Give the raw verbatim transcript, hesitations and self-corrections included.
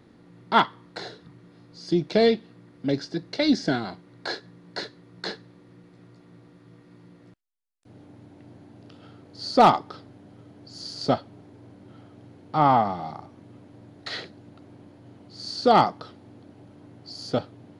Ak. C K makes the K sound. K, k, k. Sock. S. Ah. K. Sock. S.